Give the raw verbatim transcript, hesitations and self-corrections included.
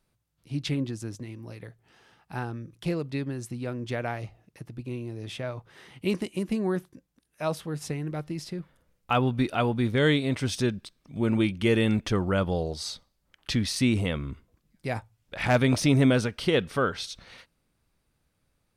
he changes his name later. Um, Caleb Dume is the young Jedi at the beginning of the show. Anything, anything worth else worth saying about these two? I will be, I will be very interested when we get into Rebels to see him. Yeah. Having seen him as a kid first.